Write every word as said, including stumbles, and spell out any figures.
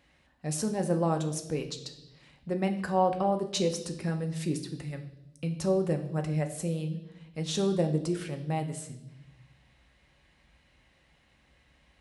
As soon as the lodge was pitched, the man called all the chiefs to come and feast with him, and told them what he had seen, and showed them the different medicine.